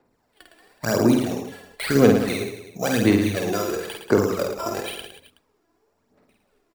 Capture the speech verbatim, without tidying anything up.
While we hoped, truancy, one didn't even notice, goes unpunished.